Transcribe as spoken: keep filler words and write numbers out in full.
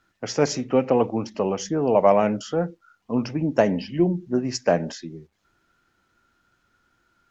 Està situat a la constel·lació de la Balança, a uns vint anys llum de distància.